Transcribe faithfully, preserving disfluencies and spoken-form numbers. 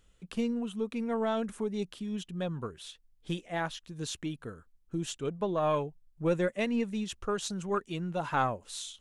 The king was looking around for the accused members. He asked the speaker, who stood below, whether any of these persons were in the house.